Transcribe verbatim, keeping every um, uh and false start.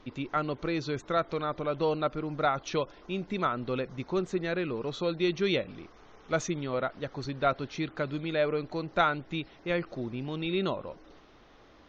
hanno preso e strattonato la donna per un braccio, intimandole di consegnare loro soldi e gioielli. La signora gli ha così dato circa duemila euro in contanti e alcuni monili in oro.